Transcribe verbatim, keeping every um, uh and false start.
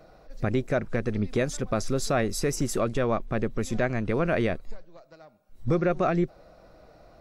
Pandikar berkata demikian selepas selesai sesi soal jawab pada persidangan Dewan Rakyat. Beberapa ahli